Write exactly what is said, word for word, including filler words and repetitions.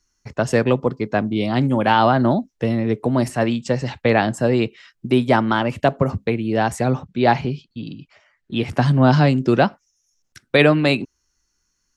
hacerlo porque también añoraba, ¿no? Tener como esa dicha, esa esperanza de, de llamar esta prosperidad hacia los viajes y, y estas nuevas aventuras, pero me,